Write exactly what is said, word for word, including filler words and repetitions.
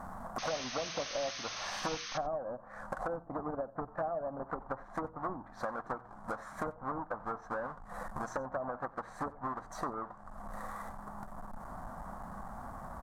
Applying one plus r to the fifth power. Of course, to get rid of that fifth power, I'm going to take the fifth root. So I'm going to take the fifth root of this thing. At the same time, I'm going to take the fifth root of two.